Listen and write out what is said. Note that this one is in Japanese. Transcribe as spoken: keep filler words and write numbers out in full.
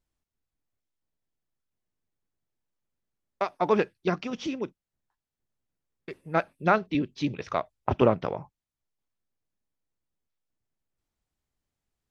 あ、あ、ごめんなさい。野球チーム、え、な、なんていうチームですか、アトランタは。